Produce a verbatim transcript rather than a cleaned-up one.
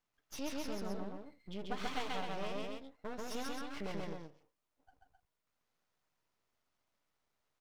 tire son nom du Baharéel, ancien fleuve.